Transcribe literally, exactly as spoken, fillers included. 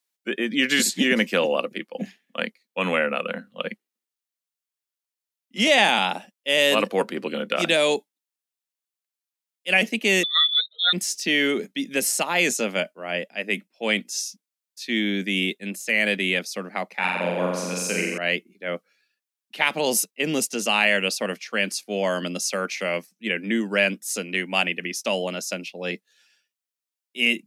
it, you're just you're gonna kill a lot of people, like one way or another. Like, yeah, and a lot of poor people are gonna die. You know, and I think it points to be, the size of it, right? I think points to the insanity of sort of how capital works in the city, right? You know, capital's endless desire to sort of transform in the search of, you know, new rents and new money to be stolen, essentially. It